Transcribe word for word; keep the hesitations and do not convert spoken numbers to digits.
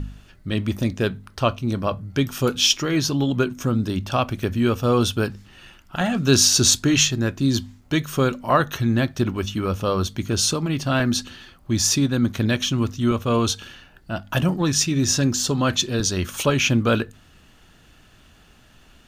Maybe think that talking about Bigfoot strays a little bit from the topic of U F Os, but I have this suspicion that these Bigfoot are connected with U F Os because so many times we see them in connection with U F Os. Uh, I don't really see these things so much as a Fleishman, but